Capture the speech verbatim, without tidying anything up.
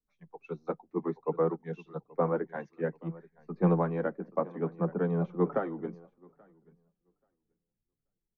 właśnie poprzez zakupy wojskowe, również zakupy amerykańskie, jak i stacjonowanie rakiet Patriot na terenie naszego kraju, więc